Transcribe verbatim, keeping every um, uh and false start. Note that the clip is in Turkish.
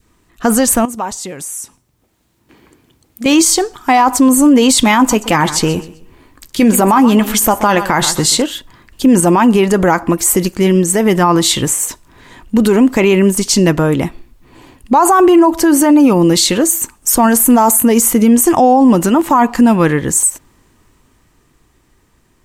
Hazırsanız başlıyoruz. Değişim hayatımızın değişmeyen tek gerçeği. Kimi zaman yeni fırsatlarla karşılaşır, kimi zaman geride bırakmak istediklerimizle vedalaşırız. Bu durum kariyerimiz için de böyle. Bazen bir nokta üzerine yoğunlaşırız, sonrasında aslında istediğimizin o olmadığının farkına varırız.